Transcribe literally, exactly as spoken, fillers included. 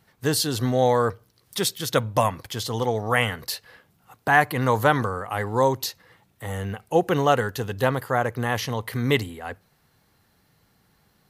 This is more just, just a bump, just a little rant. Back in November, I wrote an open letter to the Democratic National Committee. I